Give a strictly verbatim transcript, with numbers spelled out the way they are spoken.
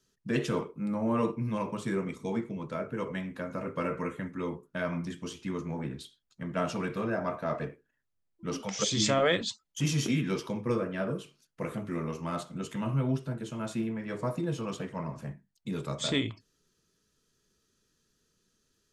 De hecho, no lo, no lo considero mi hobby como tal, pero me encanta reparar, por ejemplo, em, dispositivos móviles. En plan, sobre todo de la marca Apple. Los compro Si así. sabes, Sí, sí, sí, los compro dañados. Por ejemplo, los más, los que más me gustan, que son así medio fáciles, son los iPhone once y los de atrás. sí.